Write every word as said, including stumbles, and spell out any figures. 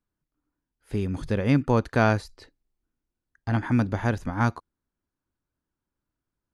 في مخترعين بودكاست. أنا محمد بحارث معاكم.